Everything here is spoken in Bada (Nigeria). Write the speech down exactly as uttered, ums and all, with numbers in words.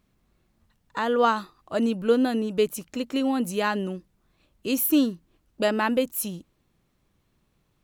Alua oniblononi beti kliklik ngondianu isi kpem mabe tii.